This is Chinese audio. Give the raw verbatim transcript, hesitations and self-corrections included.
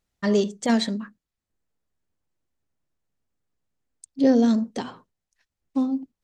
哪里叫什么？热浪岛。哦，